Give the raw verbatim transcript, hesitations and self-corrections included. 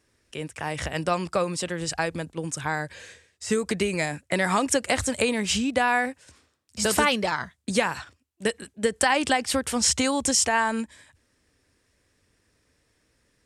kind krijgen. En dan komen ze er dus uit met blond haar. Zulke dingen. En er hangt ook echt een energie daar. Is het fijn het, daar? Ja. De, de tijd lijkt soort van stil te staan.